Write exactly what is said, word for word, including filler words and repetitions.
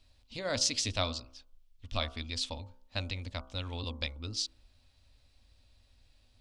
Here are sixty thousand, replied Phileas Fogg, handing the captain a roll of bank bills.